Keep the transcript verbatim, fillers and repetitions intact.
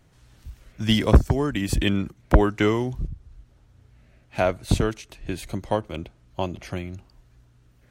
The authorities in Bordeaux have searched his compartment on the train.